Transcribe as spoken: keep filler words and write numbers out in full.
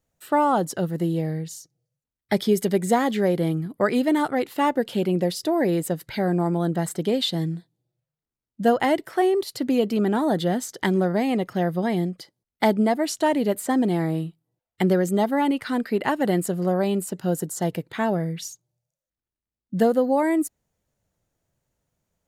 frauds over the years, accused of exaggerating or even outright fabricating their stories of paranormal investigation. Though Ed claimed to be a demonologist and Lorraine a clairvoyant, Ed never studied at seminary, and there was never any concrete evidence of Lorraine's supposed psychic powers. Though the Warrens